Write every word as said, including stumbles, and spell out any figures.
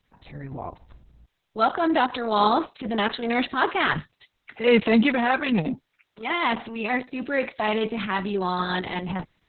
Terry Wald. Welcome, Doctor Wald, to the Naturally Nourished podcast. Hey, thank you for having me. Yes, we are super excited to have you on and have